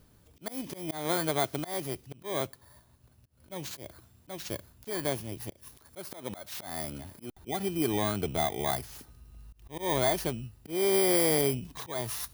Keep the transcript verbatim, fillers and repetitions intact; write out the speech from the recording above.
Main thing I learned about the magic, the book, no sir, no sir, fear doesn't exist. Let's talk about Fang. What have you learned about life? Oh, that's a big question.